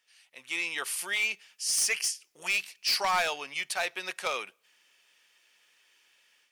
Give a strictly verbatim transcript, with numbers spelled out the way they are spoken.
and getting your free six-week trial when you type in the code